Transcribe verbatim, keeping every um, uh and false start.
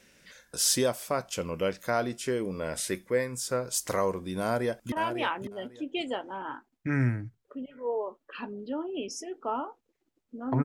Si affacciano dal calice una sequenza straordinaria. 사람이 아니잖아, 기계잖아. 음. 그리고 감정이 있을까? 나는